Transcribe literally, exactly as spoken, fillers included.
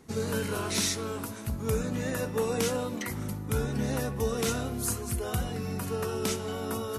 Öne boyam, öne boyamsız dayda.